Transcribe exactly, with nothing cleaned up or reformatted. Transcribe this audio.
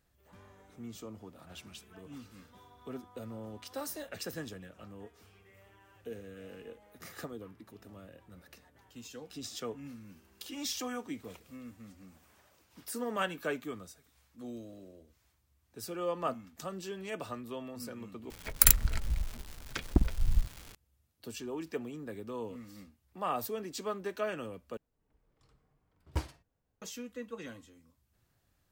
不眠症の方で話しましたけど、うんうん、俺あの北千北千住はねあの、えー、亀戸の一個手前なんだっけ錦糸町錦糸町、うんうん、錦糸町よく行くわけ、うんうんうん、いつの間にか行くようになってたけどおでそれはまあ、うん、単純に言えば半蔵門線乗ってど、うんうん、途中で降りてもいいんだけど、うんうん、まあそれで一番でかいのはやっぱり終点ってわけじゃないんですよ今